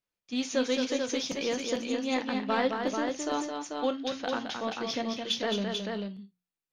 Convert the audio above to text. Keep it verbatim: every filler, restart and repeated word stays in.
Diese richtet sich in erster Linie an Waldbesitzer und verantwortliche Stellen.